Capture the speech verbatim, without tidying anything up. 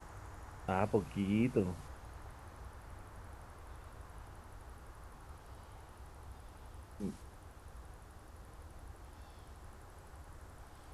Ah, poquito.